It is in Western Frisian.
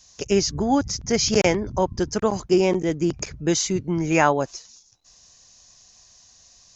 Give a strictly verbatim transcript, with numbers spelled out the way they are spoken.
Ek is goed te sjen op de trochgeande dyk besuden Ljouwert.